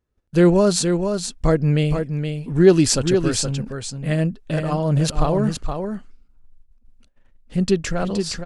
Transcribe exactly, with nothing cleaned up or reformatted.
There was, there was, pardon me, pardon me, really such really a person, such a person, and at all in his power, his power, hinted Traddles.